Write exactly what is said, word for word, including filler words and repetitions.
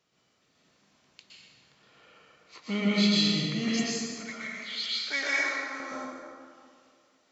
включи песню моргенштерна.